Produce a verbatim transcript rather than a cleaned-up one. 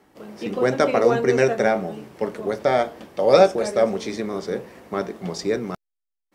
cincuenta para un primer tramo, porque cuesta, toda cuesta muchísimo, no sé, más de como cien más.